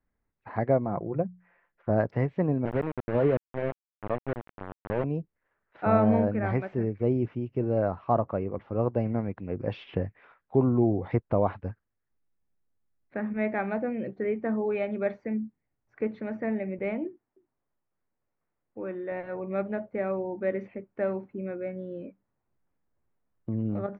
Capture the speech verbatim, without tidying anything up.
حاجة معقولة. فتحس ان المباني بتتغير راني، اه ممكن فنحس عامة. زي فيه كده حركة، يبقى الفراغ دايناميك ما يبقاش كله حتة واحدة. فاهماك. عامة ابتديت اهو يعني برسم سكتش مثلا لميدان، وال... والمبنى بتاعه بارز حتة، وفي مباني مم.